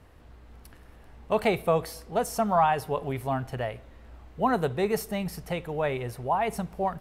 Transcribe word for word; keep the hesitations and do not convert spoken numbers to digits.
Okay folks, let's summarize what we've learned today. One of the biggest things to take away is why it's important